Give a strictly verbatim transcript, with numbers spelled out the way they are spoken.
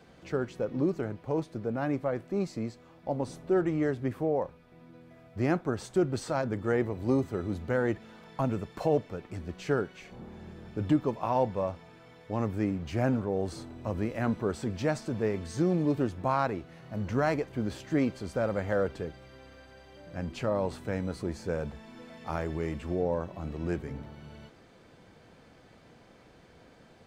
church that Luther had posted the ninety-five Theses almost thirty years before. The emperor stood beside the grave of Luther, who's buried under the pulpit in the church. The Duke of Alba, one of the generals of the emperor, suggested they exhume Luther's body and drag it through the streets as that of a heretic. And Charles famously said, "I wage war on the living."